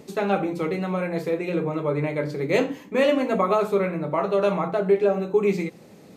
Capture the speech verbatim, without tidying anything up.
அப்படின்னு சொல்லிட்டு இந்த மாதிரியான செய்திகளுக்கு வந்து பாத்தீங்கன்னா கிடைச்சிருக்கு. மேலும் இந்த பகாசுரன் இந்த படத்தோட மத்த அப்டேட்ல வந்து கூடிய